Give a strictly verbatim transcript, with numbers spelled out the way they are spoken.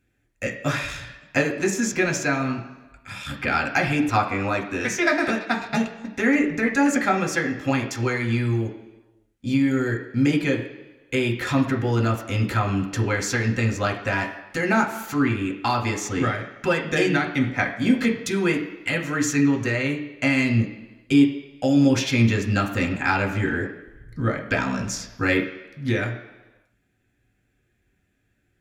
Eh, and this is gonna sound, oh God, I hate talking like this, but there there does come a certain point to where you you make a a comfortable enough income to where certain things like that, they're not free, obviously, right? But they're it, not impact. You could do it every single day, and it almost changes nothing out of your right balance, right? Yeah.